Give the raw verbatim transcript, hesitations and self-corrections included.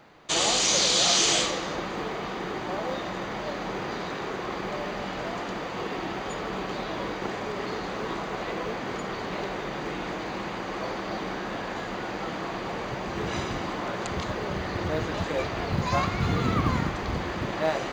There's a trick. Yeah.